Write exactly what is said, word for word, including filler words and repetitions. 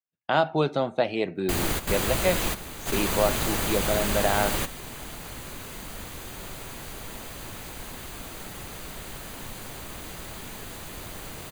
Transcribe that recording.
Ápoltan fehérbőrű, érdekes, szép arcú fiatalember áll.